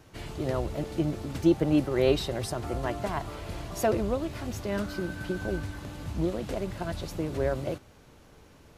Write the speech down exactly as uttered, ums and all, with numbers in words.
you know, in, in deep inebriation or something like that. So it really comes down to people really getting consciously aware, making